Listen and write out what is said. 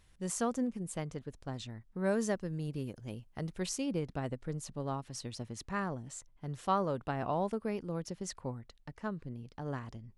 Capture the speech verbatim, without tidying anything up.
The Sultan consented with pleasure, rose up immediately, and preceded by the principal officers of his palace, and followed by all the great lords of his court, accompanied Aladdin.